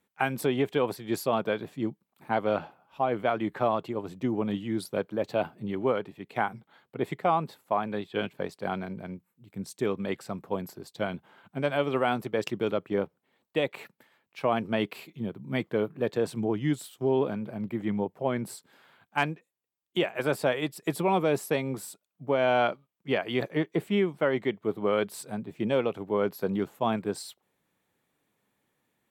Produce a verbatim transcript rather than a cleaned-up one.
And so you have to obviously decide that if you have a high value card, you obviously do want to use that letter in your word if you can. But if you can't, fine, then you turn it face down and, and you can still make some points this turn. And then over the rounds, you basically build up your deck, try and make, you know, make the letters more useful and, and give you more points. And yeah, as I say, it's it's one of those things where, yeah, you, if you're very good with words and if you know a lot of words, then you'll find this